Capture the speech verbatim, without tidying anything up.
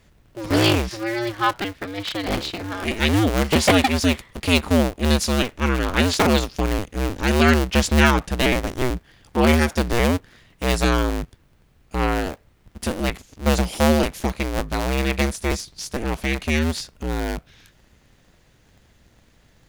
Really, so we're really hopping from mission to issue, huh? I, I know, we're just like, it's like, okay, cool, and it's like, I don't know, I just thought it was funny, and I learned just now, today, that you, all you have to do is, um, uh, to, like, there's a whole, like, fucking rebellion against these, you know, fan cams, uh,